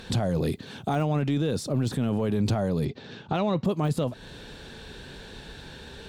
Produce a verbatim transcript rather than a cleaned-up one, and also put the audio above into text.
entirely. I don't want to do this. I'm just going to avoid it entirely. I don't want to put myself...